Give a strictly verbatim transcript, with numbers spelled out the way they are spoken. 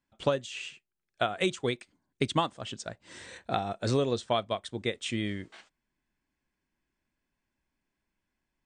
pledge uh, each week, each month, I should say, uh, as little as five bucks will get you